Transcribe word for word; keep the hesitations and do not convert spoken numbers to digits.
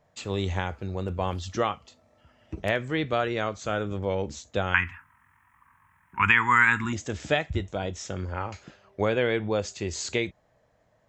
actually happened when the bombs dropped. Everybody outside of the vaults died. Or they were at least affected by it somehow, whether it was to escape